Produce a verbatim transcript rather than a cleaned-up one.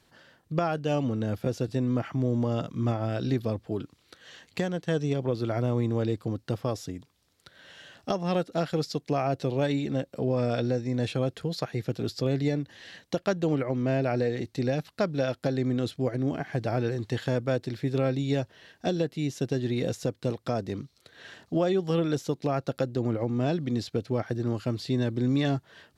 بعد منافسة محمومة مع ليفربول. كانت هذه أبرز العناوين وليكم التفاصيل. أظهرت آخر استطلاعات الرأي والذي نشرته صحيفة الأستراليان تقدم العمال على الائتلاف قبل أقل من أسبوع واحد على الانتخابات الفيدرالية التي ستجري السبت القادم. ويظهر الاستطلاع تقدم العمال بنسبة واحد وخمسين بالمئة